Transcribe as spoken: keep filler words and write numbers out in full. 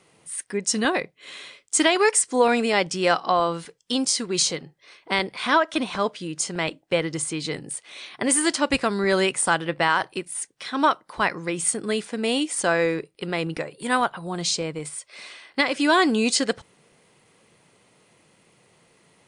It's good to know. Today we're exploring the idea of intuition and how it can help you to make better decisions. And this is a topic I'm really excited about. It's come up quite recently for me, so it made me go, you know what, I want to share this. Now, if you are new to the